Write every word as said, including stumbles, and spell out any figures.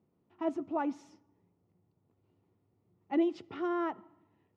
has a place. And each part